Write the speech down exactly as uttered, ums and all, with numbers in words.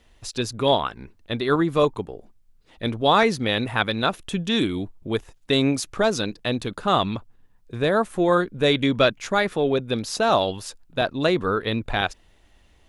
is gone and irrevocable, and wise men have enough to do with things present and to come, therefore they do but trifle with themselves that labor in past.